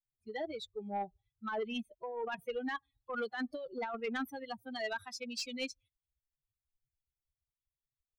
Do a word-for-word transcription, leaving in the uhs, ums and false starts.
ciudades como Madrid o Barcelona. Por lo tanto, la ordenanza de la zona de bajas emisiones